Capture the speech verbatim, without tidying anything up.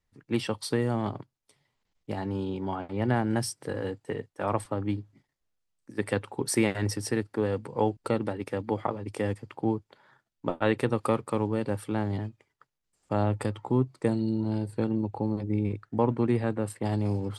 ليه شخصية يعني معينة الناس ت- ت- تعرفها بيه، زي كتكوت يعني سلسلة ك- عوكل، بعد كده بوحة، بعد كده كتكوت، بعد كده كركر وباقي الأفلام يعني. فكتكوت كان فيلم كوميدي برضه ليه هدف يعني،